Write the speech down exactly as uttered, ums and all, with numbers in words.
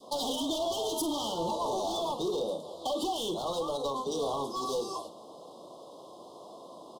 Oh, you gonna make it tomorrow? Yeah, I'll be there. Okay. I only not gonna be there. I'm gonna be there.